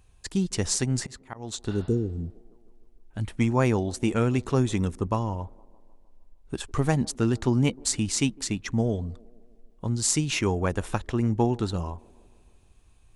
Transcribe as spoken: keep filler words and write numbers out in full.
Skeeter sings his carols to the dawn, and bewails the early closing of the bar that prevents the little nips he seeks each morn on the seashore where the fatling boulders are.